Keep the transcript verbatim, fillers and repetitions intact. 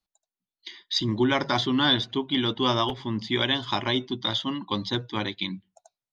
Singulartasuna estuki lotua dago funtzioaren jarraitutasun kontzeptuarekin.